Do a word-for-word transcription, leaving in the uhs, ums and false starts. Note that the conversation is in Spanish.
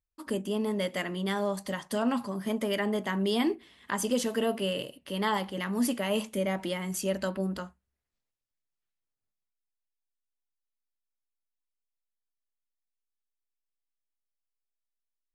que tienen determinados trastornos con gente grande también, así que yo creo que, que nada, que la música es terapia en cierto punto.